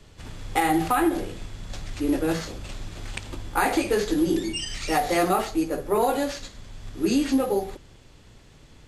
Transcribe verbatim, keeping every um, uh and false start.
And finally, universal. I take this to mean that there must be the broadest, reasonable